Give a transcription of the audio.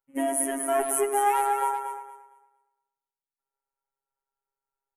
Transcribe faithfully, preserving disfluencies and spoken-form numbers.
Das Maximum.